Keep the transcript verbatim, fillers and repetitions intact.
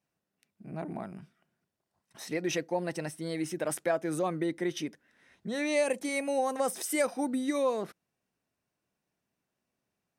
Нормально. В следующей комнате на стене висит распятый зомби и кричит: «Не верьте ему, он вас всех убьет!»